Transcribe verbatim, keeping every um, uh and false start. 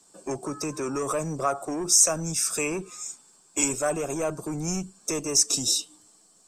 aux côtés de Lorraine Bracco, Sami Frey et Valeria Bruni Tedeschi.